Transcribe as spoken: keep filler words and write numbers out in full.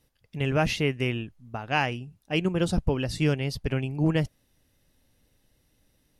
En el valle del Vagái hay numerosas poblaciones, pero ninguna